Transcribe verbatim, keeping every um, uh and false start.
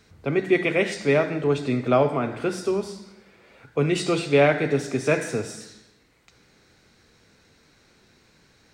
damit wir gerecht werden durch den Glauben an Christus und nicht durch Werke des Gesetzes.